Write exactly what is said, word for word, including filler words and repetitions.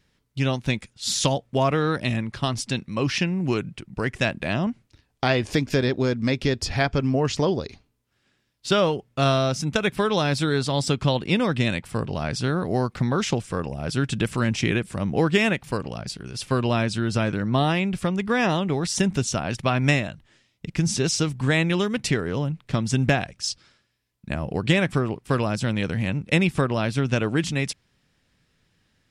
You don't think salt water and constant motion would break that down? I think that it would make it happen more slowly. So, uh, synthetic fertilizer is also called inorganic fertilizer or commercial fertilizer to differentiate it from organic fertilizer. This fertilizer is either mined from the ground or synthesized by man. It consists of granular material and comes in bags. Now, organic fer- fertilizer, on the other hand, any fertilizer that originates